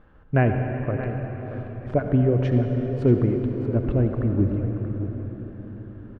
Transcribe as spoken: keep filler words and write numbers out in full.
Nay, cried he, if that be your tune, so be it, so the plague be with you.